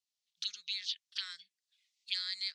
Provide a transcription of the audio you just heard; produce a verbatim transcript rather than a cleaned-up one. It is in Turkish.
Duru bir ten, yani